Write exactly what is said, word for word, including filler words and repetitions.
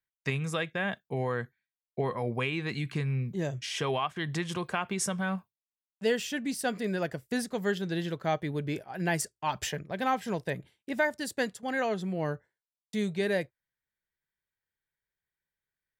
things like that, or or a way that you can yeah. show off your digital copy somehow? There should be something that, like, a physical version of the digital copy would be a nice option, like an optional thing. If I have to spend twenty dollars more to get a